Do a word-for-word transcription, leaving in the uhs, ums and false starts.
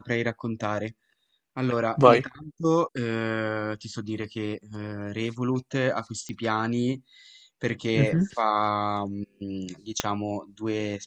saprei raccontare. Allora, Vai. intanto eh, ti so dire che eh, Revolut ha questi piani perché Mhm. fa, mm, diciamo, due